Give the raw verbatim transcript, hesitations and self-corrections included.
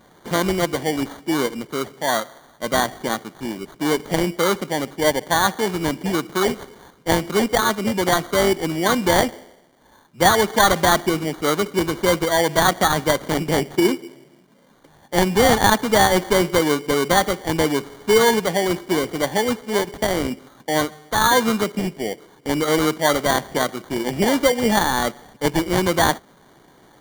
coming of the Holy Spirit in the first part of Acts chapter two. The Spirit came first upon the twelve apostles, and then Peter preached, and three thousand people got saved in one day. That was quite a baptismal service, because it says they all were baptized that same day too. And then after that, it says they were, they were baptized, and they were filled with the Holy Spirit. So the Holy Spirit came on thousands of people in the earlier part of Acts chapter two. And here's what we have at the end of Acts